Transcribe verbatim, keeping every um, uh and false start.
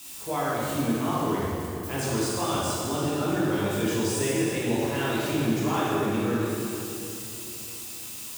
require a human operator. As a response, London Underground officials say that they will have a human driver in the early